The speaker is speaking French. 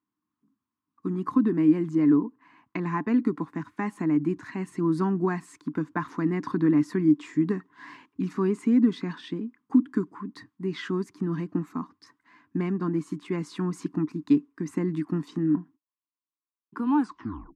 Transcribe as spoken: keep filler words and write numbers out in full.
Au micro de Maëlle Diallo, elle rappelle que pour faire face à la détresse et aux angoisses qui peuvent parfois naître de la solitude, il faut essayer de chercher, coûte que coûte, des choses qui nous réconfortent, même dans des situations aussi compliquées que celle du confinement. Comment est-ce que